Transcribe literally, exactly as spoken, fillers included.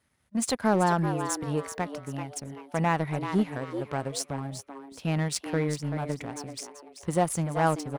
Mister Carlyle mused, but he expected the answer, for neither had he heard of the brothers Thorne, tanners, curriers, and leather dressers, possessing a relative